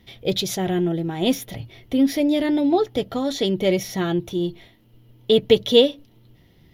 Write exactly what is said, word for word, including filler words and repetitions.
e ci saranno le maestre, ti insegneranno molte cose interessanti. E perché?